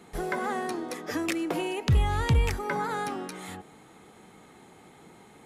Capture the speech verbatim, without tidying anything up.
हमें भी प्यार हुआ।